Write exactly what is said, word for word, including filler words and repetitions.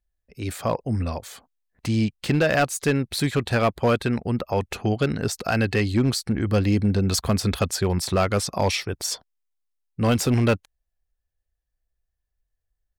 Eva Umlauf. Die Kinderärztin, Psychotherapeutin und Autorin ist eine der jüngsten Überlebenden des Konzentrationslagers Auschwitz. neunzehnhundert